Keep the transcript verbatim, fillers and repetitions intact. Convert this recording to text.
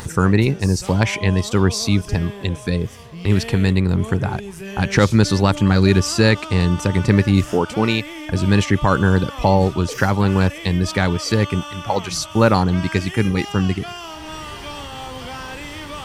infirmity in his flesh, and they still received him in faith. And he was commending them for that. Uh, Trophimus was left in Miletus sick, and Second Timothy four twenty as a ministry partner that Paul was traveling with, and this guy was sick, and, and Paul just split on him because he couldn't wait for him to get